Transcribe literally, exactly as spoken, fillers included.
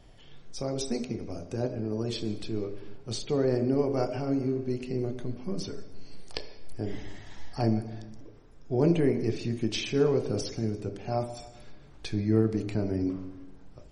So I was thinking about that in relation to a, a story I know about how you became a composer. And I'm wondering if you could share with us kind of the path to your becoming